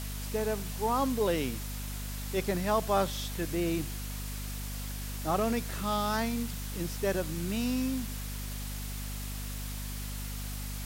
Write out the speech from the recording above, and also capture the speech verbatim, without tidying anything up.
instead of grumbling. It can help us to be not only kind instead of mean,